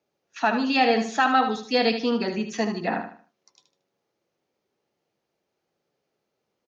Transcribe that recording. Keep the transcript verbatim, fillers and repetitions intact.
familiaren zama guztiarekin gelditzen dira.